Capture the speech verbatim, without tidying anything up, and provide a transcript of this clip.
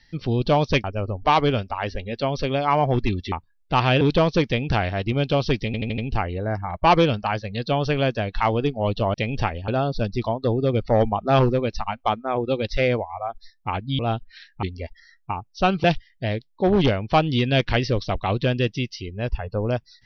府裝飾就同巴比倫大城嘅裝飾咧啱啱好調轉，但係府裝飾整題係點樣裝飾整整整題嘅咧嚇？巴比倫大城嘅裝飾咧就係、是、靠嗰啲外在整題係啦，上次講到好多嘅貨物啦，好多嘅產品啦，好多嘅奢華啦啊衣啦嘅啊，新咧誒羔羊婚宴咧啟示錄十九章即係之前咧提到咧